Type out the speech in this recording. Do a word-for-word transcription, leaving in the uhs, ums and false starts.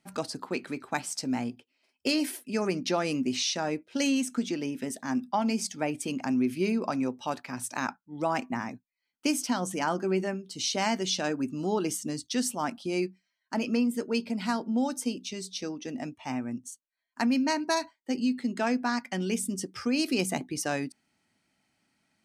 I've got a quick request to make. If you're enjoying this show, please could you leave us an honest rating and review on your podcast app right now. This tells the algorithm to share the show with more listeners just like you, and it means that we can help more teachers, children and parents. And remember that you can go back and listen to previous episodes